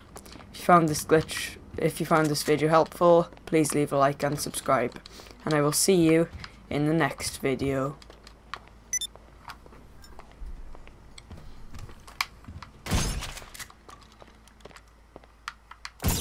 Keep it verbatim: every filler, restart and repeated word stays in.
If you found this glitch, if you found this video helpful, please leave a like and subscribe. And I will see you in the next video.